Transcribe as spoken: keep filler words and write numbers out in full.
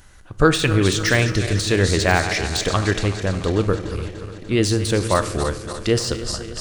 A person who is trained to consider his actions, to undertake them deliberately, is, in so far forth, disciplined.